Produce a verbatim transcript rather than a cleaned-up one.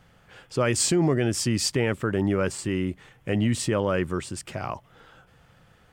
So I assume we're going to see Stanford and U S C and U C L A versus Cal.